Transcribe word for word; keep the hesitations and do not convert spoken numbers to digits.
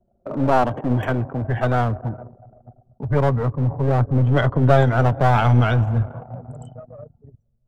بارك في محلكم في حلالكم وفي ربعكم اخوياكم، يجمعكم دائم على طاعة ومعزة.